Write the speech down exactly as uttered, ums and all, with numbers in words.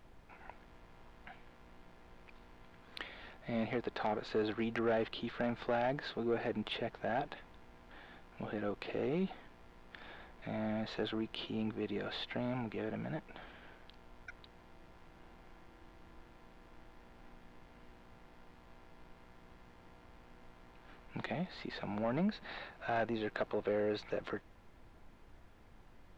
And here at the top it says read derive keyframe flags. We'll go ahead and check that. We'll hit OK. And it says rekeying video stream. We'll give it a minute. Okay, see some warnings. Uh, these are a couple of errors that for